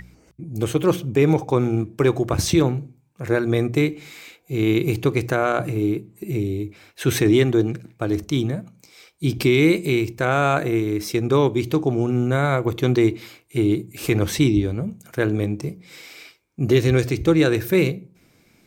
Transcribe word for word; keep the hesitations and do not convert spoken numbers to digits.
Nosotros vemos con preocupación realmente eh, esto que está eh, eh, sucediendo en Palestina y que eh, está eh, siendo visto como una cuestión de eh, genocidio, ¿no? Realmente. Desde nuestra historia de fe,